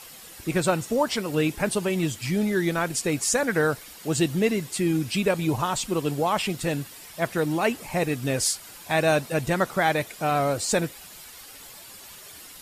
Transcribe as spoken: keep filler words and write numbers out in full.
Because unfortunately, Pennsylvania's junior United States Senator was admitted to G W Hospital in Washington after lightheadedness at a, a Democratic uh, Senate